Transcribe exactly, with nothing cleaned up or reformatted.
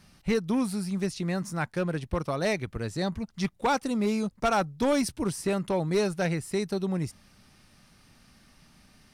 reduz os investimentos na Câmara de Porto Alegre, por exemplo, de quatro vírgula cinco por cento para dois por cento ao mês da receita do município.